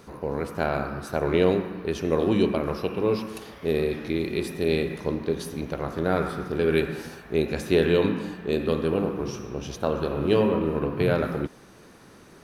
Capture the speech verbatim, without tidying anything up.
por esta, esta reunión. Es un orgullo para nosotros eh, que este contexto internacional se celebre en Castilla y León, eh, donde bueno, pues los Estados de la Unión, la Unión Europea, la Comisión